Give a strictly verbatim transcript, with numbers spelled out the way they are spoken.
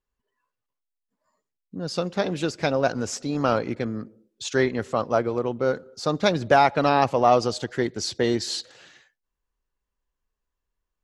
You know, sometimes just kind of letting the steam out, you can straighten your front leg a little bit. Sometimes backing off allows us to create the space